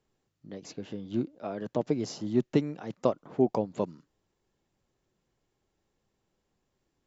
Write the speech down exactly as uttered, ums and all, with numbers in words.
Next question. You uh the topic is you think I thought who confirm.